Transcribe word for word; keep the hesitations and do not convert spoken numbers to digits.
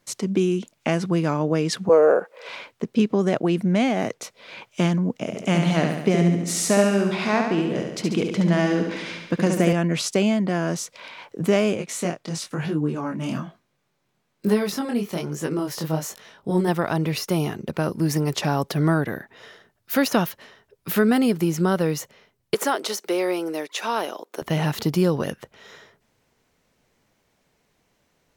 to be as we always were. The people that we've met and and have been so happy to, to get to know because they understand us, they accept us for who we are now. There are so many things that most of us will never understand about losing a child to murder. First off, for many of these mothers, it's not just burying their child that they have to deal with.